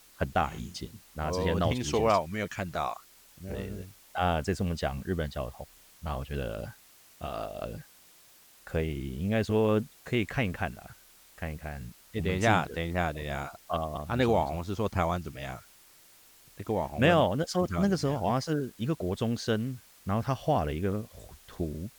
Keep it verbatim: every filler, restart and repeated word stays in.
很大的意见。那之前闹出一件事，我听说了，我没有看到。对对啊，这次我们讲日本交通，那我觉得呃可以，应该说可以看一看啦，看一看。欸、等一下，等一下，等一下啊！他、呃、那个网红是说台湾怎么样？那个网红没有，那时候那个时候好像是一个国中生，然后他画了一个图，